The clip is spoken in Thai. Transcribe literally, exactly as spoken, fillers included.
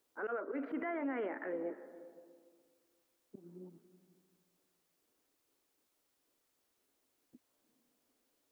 เราแบบอุ๊ยคิดได้ยังไงอะอะไรเงี้ย